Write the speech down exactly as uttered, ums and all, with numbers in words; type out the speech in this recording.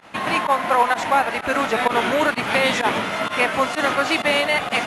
contro una squadra di Perugia con un muro difesa che funziona così bene, e